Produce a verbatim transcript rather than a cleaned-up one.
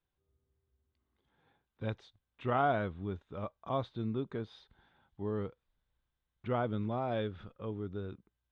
That's Drive with uh, Austin Lucas. We're driving live over the